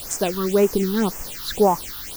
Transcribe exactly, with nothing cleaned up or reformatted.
It's like we're waking up. Squawk.